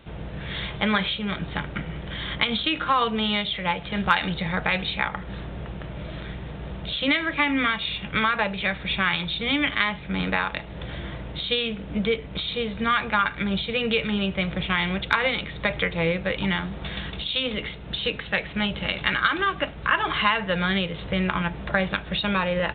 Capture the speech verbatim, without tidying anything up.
unless she wants something. And she called me yesterday to invite me to her baby shower. She never came to my sh my baby shower for Cheyenne. She didn't even ask me about it. She did. She's not got me. She didn't get me anything for Cheyenne, which I didn't expect her to. But you know, she's ex she expects me to, and I'm not. I don't have the money to spend on a present for somebody that